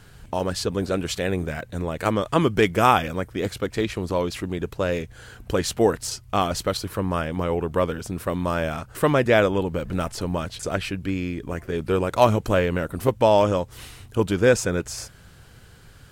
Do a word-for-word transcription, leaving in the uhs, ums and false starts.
all my siblings understanding that, and like I'm a I'm a big guy, and like the expectation was always for me to play play sports, uh, especially from my, my older brothers and from my uh, from my dad a little bit, but not so much. So I should be like they they're like, oh, he'll play American football, he'll he'll do this, and it's